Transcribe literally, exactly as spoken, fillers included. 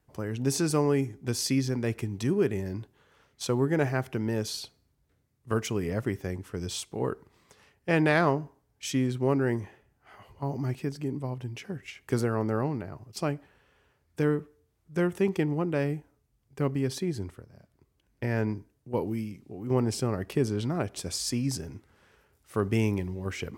players. This is only the season they can do it in, so we're going to have to miss virtually everything for this sport. And now she's wondering, why won't my kids get involved in church? Because they're on their own now. It's like they're they're thinking one day there'll be a season for that. And what we what we want to instill in our kids is not a season for being in worship.